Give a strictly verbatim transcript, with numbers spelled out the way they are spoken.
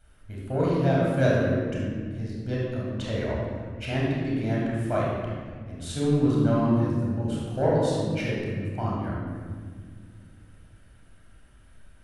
Before he had a feather to his bit of tail, Chanty began to fight it, and soon was known as the most quarrelsome chick in the farmyard.